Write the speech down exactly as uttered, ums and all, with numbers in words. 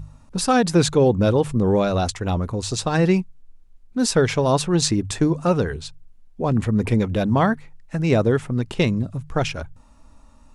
Besides this gold medal from the Royal Astronomical Society, Miss Herschel also received two others, one from the King of Denmark and the other from the King of Prussia.